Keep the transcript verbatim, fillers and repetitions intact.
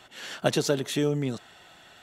Отец Алексей Уминский.